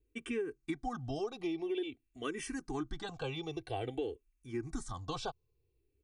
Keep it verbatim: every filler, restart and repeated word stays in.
എനിക്ക് ഇപ്പോൾ ബോർഡ് ഗെയിമുകളിൽ മനുഷ്യരെ തോൽപ്പിക്കാൻ കഴിയുമെന്ന് കാണുമ്പോ എന്ത് സന്തോഷാ.